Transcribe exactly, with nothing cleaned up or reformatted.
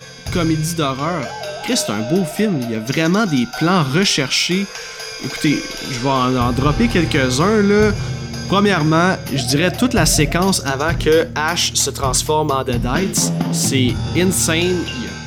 comédie d'horreur. Chris, c'est un beau film. Il y a vraiment des plans recherchés. Écoutez, je vais en, en dropper quelques-uns, là. Premièrement, je dirais toute la séquence avant que Ash se transforme en Deadites. C'est insane. Il y a